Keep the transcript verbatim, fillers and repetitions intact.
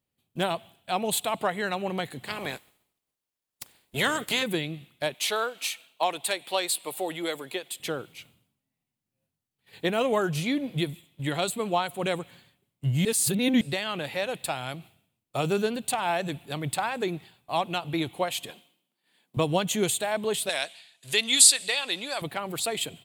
Now, I'm going to stop right here and I want to make a comment. Your giving at church ought to take place before you ever get to church. In other words, you, you your husband, wife, whatever, you sit down ahead of time, other than the tithe. I mean, tithing ought not be a question. But once you establish that, then you sit down and you have a conversation.